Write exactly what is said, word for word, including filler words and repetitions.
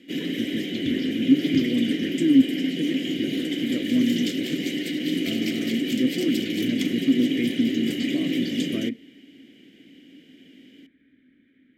one or two. We got one more. Um, before this, we had different locations in different boxes of the fight.